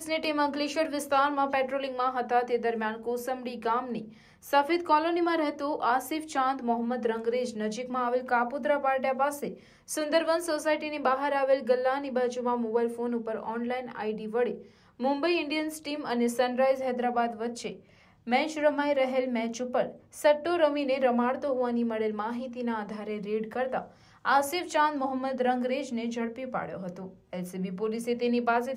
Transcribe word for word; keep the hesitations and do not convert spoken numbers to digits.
Team Ankleshwar વિસ્તારમાં પેટ્રોલિંગમાં હતા તે દરમિયાન કોસંબડી ગામની સફેદ કોલોનીમાં રહેતો આસિફ ચાંદ મોહમ્મદ રંગરેજ નજીકમાં આવેલ કાપોદ્રા પાટિયા પાસે સુંદરવન સોસાયટીની બહાર આવેલ ગલ્લાની બાજુમાં મોબાઈલ ફોન ઉપર ઓનલાઈન આઈડી વડે મુંબઈ ઇન્ડિયન્સ ટીમ અને સનરાઈઝ હૈદરાબાદ વચ્ચે મેચ રમાઈ રહેલ મેચ ઉપર સટ્ટો રમીને રમાડતો હોવાની મળેલ માહિતીના આધારે રેડ કરતા આસિફ ચાંદ મોહમ્મદ રંગરેજને ઝડપી પાડ્યો હતો। એલસીબી પોલીસે તેની પાસે